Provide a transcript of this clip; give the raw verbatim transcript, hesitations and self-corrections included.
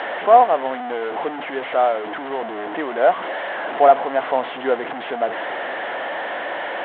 Fort, avant une chronique U S A, euh, toujours de Théo Leur, pour la première fois en studio avec nous ce matin.